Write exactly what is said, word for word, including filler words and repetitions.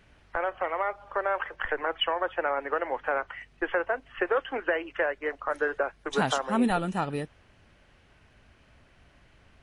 منم سلام عرض کنم خدمت شما و شنوندگان محترم. جسارتاً صداتون ضعیفه، اگه امکان داره دستور بفرمایید. همین الان تقویت.